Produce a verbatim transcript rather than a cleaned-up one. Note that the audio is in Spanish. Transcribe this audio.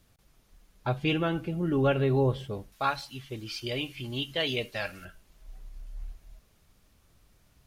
Afirman que es un lugar de gozo, paz y felicidad infinita y eterna.